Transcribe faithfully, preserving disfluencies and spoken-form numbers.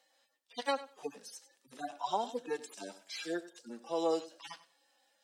Check out Quince. We've got all the good stuff, shirts and polos,